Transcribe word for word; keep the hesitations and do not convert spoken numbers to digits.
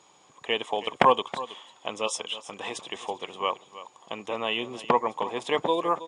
create a folder product, and that's it, and the history folder as well. And then I use this program called History Uploader,